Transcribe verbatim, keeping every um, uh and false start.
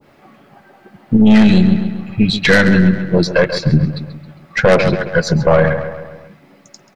Nguyen, whose German was excellent, trotted as a buyer.